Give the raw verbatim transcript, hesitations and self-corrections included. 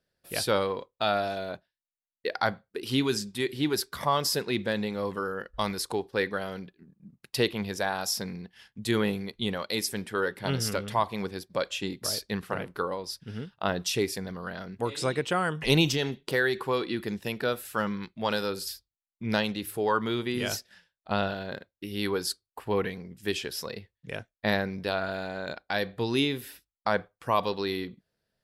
Yeah. So uh, I he was do, he was constantly bending over on the school playground, taking his ass and doing, you know, Ace Ventura kind of mm-hmm. stuff, talking with his butt cheeks right. in front right. of girls, mm-hmm. uh, chasing them around. Works any, like a charm. Any Jim Carrey quote you can think of from one of those ninety-four movies, yeah. uh, he was quoting viciously. Yeah. And uh, I believe I probably